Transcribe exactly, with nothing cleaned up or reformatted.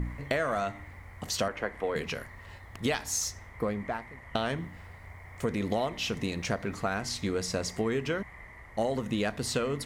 era of Star Trek Voyager. Yes, going back in time for the launch of the Intrepid class U S S Voyager, all of the episodes